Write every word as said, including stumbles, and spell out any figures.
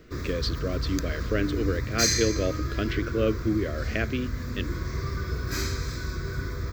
The podcast is brought to you by our friends over at Cogtail Golf and Country Club, who we are happy and